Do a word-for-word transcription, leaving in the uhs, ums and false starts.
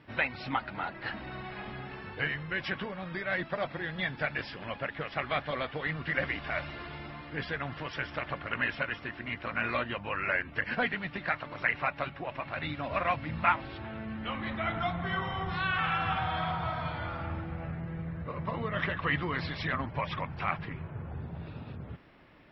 Vince McMahon. E invece tu non dirai proprio niente a nessuno perché ho salvato la tua inutile vita. E se non fosse stato per me saresti finito nell'olio bollente. Hai dimenticato cosa hai fatto al tuo paparino, Robin Mars? Non mi tengo più! Ho paura che quei due si siano un po' scontati.